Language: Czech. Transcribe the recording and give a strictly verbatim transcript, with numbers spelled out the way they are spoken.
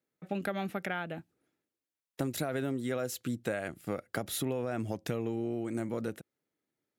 Japonka mám fakt ráda. Tam třeba v jednom díle spíte v kapsulovém hotelu nebo jdete